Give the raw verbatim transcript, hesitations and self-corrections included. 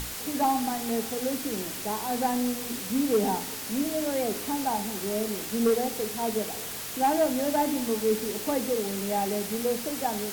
ထူထောင်နိုင်တယ်ဆိုလို့ရှိရင်ဒါအာဇာနည်ကြီးတွေဟာမိမိတို့ရဲ့ချမ်းသာမှုတွေနဲ့ဒီလိုပဲသိထားကြတာဒါတော့မျိုးသားဒီမိုကရေစီအဖွဲ့ချုပ်ဝင်တွေကလည်းဒီလိုစိတ်ဓာတ်မျိုး